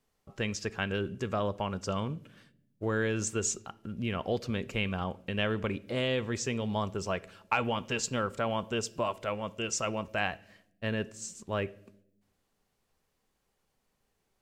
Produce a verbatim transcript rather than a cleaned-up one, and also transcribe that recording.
things to kind of develop on its own. Whereas this, you know, Ultimate came out and everybody every single month is like, I want this nerfed, I want this buffed, I want this, I want that. And it's like,